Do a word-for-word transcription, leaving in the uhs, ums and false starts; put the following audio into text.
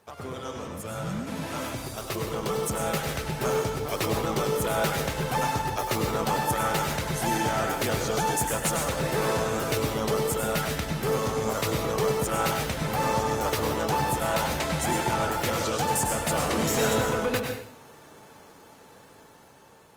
Hakuna Matata, Hakuna Matata, Hakuna Matata, Hakuna Matata. See how the girls just get scattered. Hakuna Matata, Hakuna Matata, Hakuna Matata. See how the girls just get scattered.